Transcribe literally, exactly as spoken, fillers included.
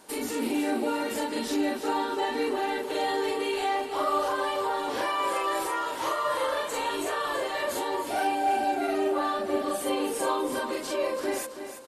Did you hear words of the cheer from everywhere, filling the air? Oh, hi, ho, hey, dance, dance, dance, while people sing songs of the cheer, Chris.